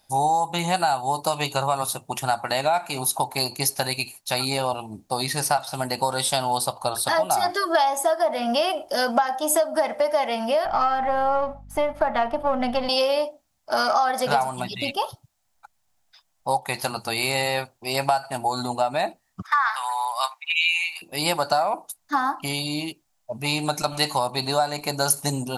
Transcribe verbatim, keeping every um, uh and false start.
वो भी है ना, वो तो अभी घर वालों से पूछना पड़ेगा कि उसको कि, किस तरीके की चाहिए, और तो इस हिसाब से मैं डेकोरेशन वो सब कर सकूँ ना। अच्छा तो वैसा करेंगे, अ, बाकी सब घर पे करेंगे और अ, सिर्फ पटाखे फोड़ने के लिए अ, और जगह ग्राउंड में जाएंगे, चाहिए। ठीक है। ओके चलो, तो ये ये बात मैं बोल दूंगा मैं। तो हाँ। अभी ये बताओ हाँ। कि अभी मतलब देखो, अभी दिवाली के दस दिन